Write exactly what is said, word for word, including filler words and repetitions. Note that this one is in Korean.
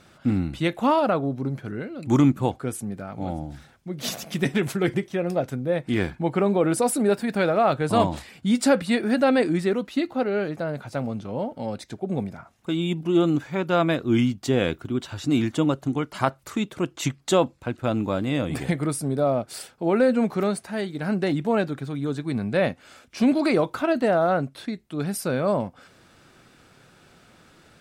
음. 비핵화라고 물음표를 물음표 그렇습니다. 뭐, 뭐 기, 기대를 불러일으키려는 것 같은데 예. 뭐 그런 거를 썼습니다. 트위터에다가. 그래서 어. 이 차 비해, 회담의 의제로 비핵화를 일단 가장 먼저 어, 직접 꼽은 겁니다. 그러니까 이번 회담의 의제 그리고 자신의 일정 같은 걸 다 트위터로 직접 발표한 거 아니에요? 이게? 네, 그렇습니다. 원래 좀 그런 스타일이긴 한데 이번에도 계속 이어지고 있는데 중국의 역할에 대한 트윗도 했어요.